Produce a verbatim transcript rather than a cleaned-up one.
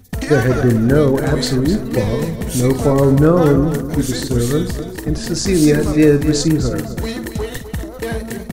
There had been no absolute quarrel, no quarrel known to the servant, and Cecilia did receive her.